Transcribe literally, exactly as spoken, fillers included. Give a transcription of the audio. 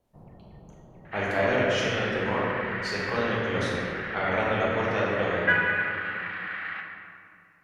Al caer, lleno de temor, se esconde en el closet, agarrando la puerta de una vez.